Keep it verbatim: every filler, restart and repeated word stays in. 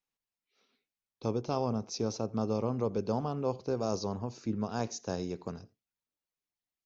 تا بتواند سیاستمداران را به دام انداخته و از آنها فیلم و عکس تهیه کند